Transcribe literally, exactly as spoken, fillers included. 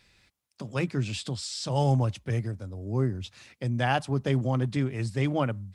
the Lakers are still so much bigger than the Warriors. And that's what they want to do, is they want to